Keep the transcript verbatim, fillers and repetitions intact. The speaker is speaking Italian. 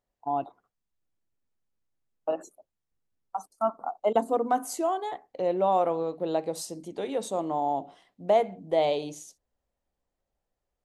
No, ascolta, e la formazione, eh, loro, quella che ho sentito io, sono Bad Days.